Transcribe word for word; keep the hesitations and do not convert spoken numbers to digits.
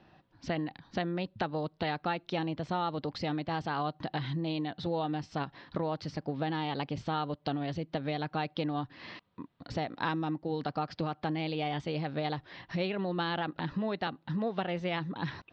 sen, sen mittavuutta ja kaikkia niitä saavutuksia, mitä sä oot niin Suomessa, Ruotsissa kuin Venäjälläkin saavuttanut ja sitten vielä kaikki nuo se M M-kulta kaksituhattaneljä ja siihen vielä hirmu määrä muita muun värisiä